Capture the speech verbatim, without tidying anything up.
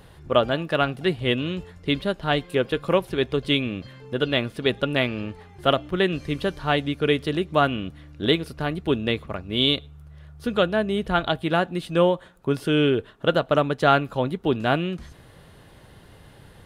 เรานั้นกำลังจะได้เห็นทีมชาติไทยเกือบจะครบสิบเอ็ดตัวจริงในตำแหน่งสิบเอ็ดตำแหน่งสำหรับผู้เล่นทีมชาติไทยดีกรีเจลีกวันเล่นกับสุดทางญี่ปุ่นในครั้งนี้ซึ่งก่อนหน้านี้ทางอากิระ นิชิโนะกุนซือระดับปรมาจารย์ของญี่ปุ่นนั้น